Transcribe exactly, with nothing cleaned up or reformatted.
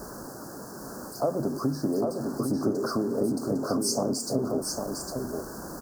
I would appreciate if you could create a concise table.